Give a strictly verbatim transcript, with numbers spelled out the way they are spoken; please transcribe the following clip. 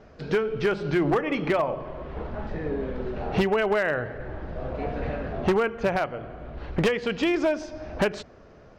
do, just do? Where did he go? To, he went where? He went to heaven. Okay, so Jesus had